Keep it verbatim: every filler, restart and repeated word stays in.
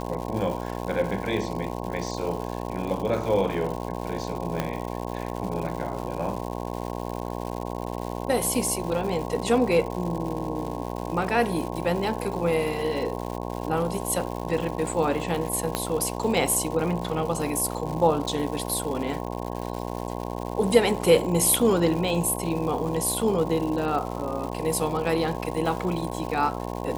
qualcuno verrebbe preso, messo in un laboratorio e preso come, come una caglia, no? Beh sì, sicuramente. Diciamo che mh, magari dipende anche come la notizia verrebbe fuori, cioè nel senso, siccome è sicuramente una cosa che sconvolge le persone, ovviamente nessuno del mainstream o nessuno del, uh, che ne so, magari anche della politica eh,